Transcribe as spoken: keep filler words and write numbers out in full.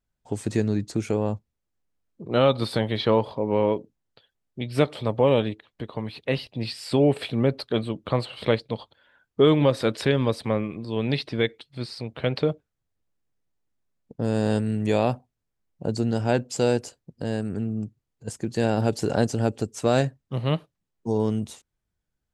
Profitieren nur die Zuschauer. Ja, das denke ich auch, aber wie gesagt, von der Baller League bekomme ich echt nicht so viel mit. Also kannst du vielleicht noch irgendwas erzählen, was man so nicht direkt wissen könnte? Ähm, ja, also eine Halbzeit, ähm, in, es gibt ja Halbzeit eins und Halbzeit zwei Mhm. und